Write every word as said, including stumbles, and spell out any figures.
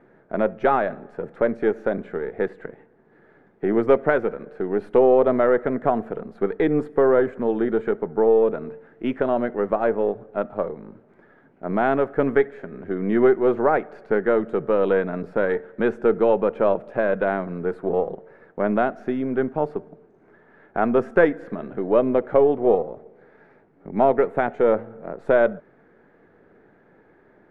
and a giant of twentieth century history. He was the president who restored American confidence with inspirational leadership abroad and economic revival at home. A man of conviction who knew it was right to go to Berlin and say, "Mister Gorbachev, tear down this wall," when that seemed impossible. And the statesman who won the Cold War, who Margaret Thatcher uh, said,